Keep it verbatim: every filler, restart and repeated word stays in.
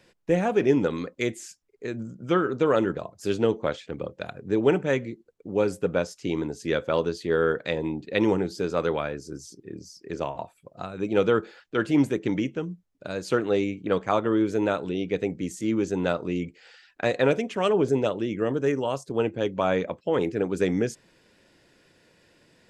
they have it in them. It's they're they're underdogs. There's no question about that. The Winnipeg was the best team in the C F L this year, and anyone who says otherwise is is is off. Uh, you know, there there are teams that can beat them. Uh, certainly, you know, Calgary was in that league. I think B C was in that league, and, and I think Toronto was in that league. Remember, they lost to Winnipeg by a point, and it was a miss.